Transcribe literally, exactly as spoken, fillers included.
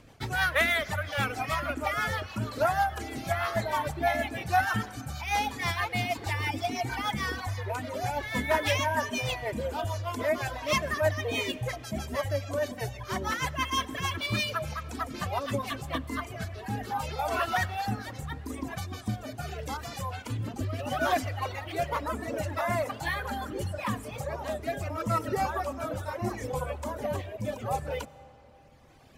Eh, caminar, vamos, vamos. Florida la tiene ya. En la meta llegará. Ya llegaste, ya llegaste. Vamos, vamos, llégale, no te sueltes. No te sueltes. Vamos, vamos. Vamos, vamos.